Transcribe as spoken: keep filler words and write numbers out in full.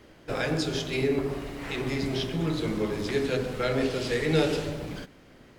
einzustehen, in diesen Stuhl symbolisiert hat, weil mich das erinnert